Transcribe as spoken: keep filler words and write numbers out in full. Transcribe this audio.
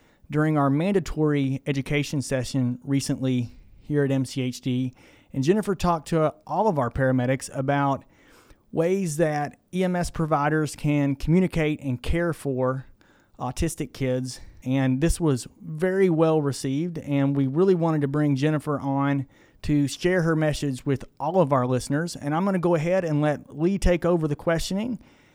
during our mandatory education session recently here at M C H D, and Jennifer talked to all of our paramedics about ways that E M S providers can communicate and care for autistic kids. And this was very well received, and we really wanted to bring Jennifer on to share her message with all of our listeners. And I'm going to go ahead and let Lee take over the questioning,